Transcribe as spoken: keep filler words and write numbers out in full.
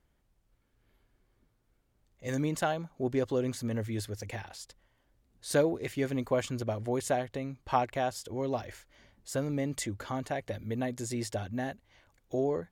In the meantime, we'll be uploading some interviews with the cast. So, if you have any questions about voice acting, podcast, or life, send them in to contact at midnight disease dot net or